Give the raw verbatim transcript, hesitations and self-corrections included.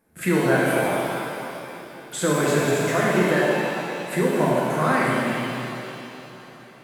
fuel that far. So I said, try to get that fuel pump primed